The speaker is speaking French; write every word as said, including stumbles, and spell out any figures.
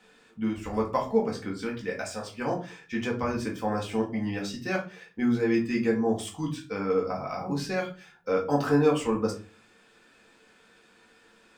de sur votre parcours, parce que c'est vrai qu'il est assez inspirant. J'ai déjà parlé de cette formation universitaire, mais vous avez été également scout, heu, à à Auxerre, heu, entraîneur sur le bassin